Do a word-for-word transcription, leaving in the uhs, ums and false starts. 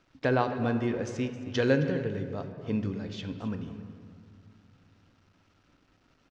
ꯇꯂꯥꯞ ꯃꯟꯗꯤꯔ ꯑꯁꯤ ꯖꯂꯟꯙꯔꯗ ꯂꯩꯕ ꯍꯤꯟꯗꯨ ꯂꯥꯏꯁꯪ ꯑꯃꯅꯤ꯫